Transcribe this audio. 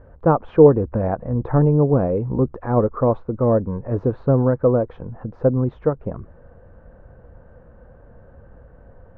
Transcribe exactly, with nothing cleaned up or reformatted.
stopped short at that, and turning away, looked out across the garden as if some recollection had suddenly struck him.